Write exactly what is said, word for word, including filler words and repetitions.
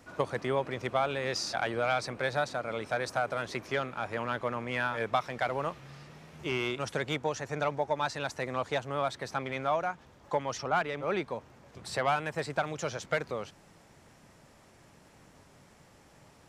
Su objetivo principal es ayudar a las empresas a realizar esta transición hacia una economía baja en carbono, y nuestro equipo se centra un poco más en las tecnologías nuevas que están viniendo ahora, como solar y eólico. Se van a necesitar muchos expertos.